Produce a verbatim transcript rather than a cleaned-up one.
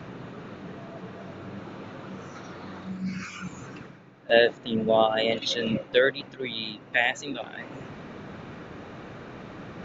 fifteen Y engine thirty-three passing by.